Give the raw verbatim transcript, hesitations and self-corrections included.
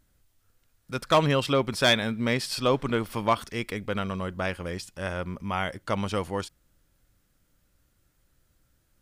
Dat kan heel slopend zijn. En het meest slopende verwacht ik... Ik ben er nog nooit bij geweest. Um, maar ik kan me zo voorstellen...